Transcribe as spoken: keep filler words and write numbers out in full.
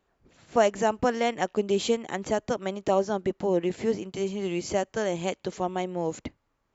for example land acquisition unsettled many thousands of people who refused intentionally to resettle and had to farmland moved